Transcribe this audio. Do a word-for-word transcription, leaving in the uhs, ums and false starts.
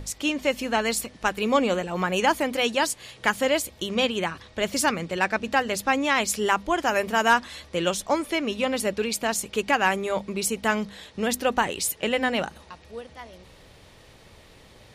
quince ciudades patrimonio de la humanidad, entre ellas Cáceres y Mérida. Precisamente la capital de España es la puerta de entrada de los once millones de turistas que cada año visitan nuestro país. Elena Nevado. A puerta de